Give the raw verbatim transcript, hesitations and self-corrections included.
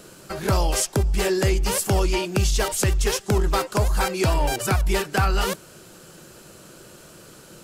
Grosz, kupię lady swojej misia, przecież kurwa kocham ją. Zapierdalam